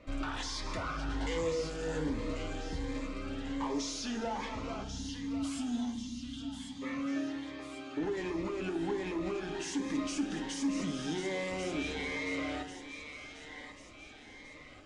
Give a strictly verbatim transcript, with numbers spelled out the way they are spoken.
Maska M Aushila Will, will, will, will Trippy, trippy, trippy, yeah